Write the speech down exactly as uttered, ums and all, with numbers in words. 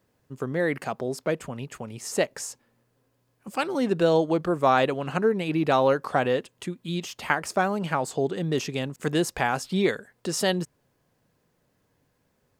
for married couples by twenty twenty-six. Finally, the bill would provide a one hundred eighty dollars credit to each tax filing household in Michigan for this past year to send